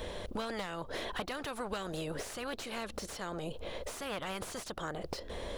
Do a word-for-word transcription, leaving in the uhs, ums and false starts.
Well, no, I don't overwhelm you. Say what you have to tell me. Say it, I insist upon it.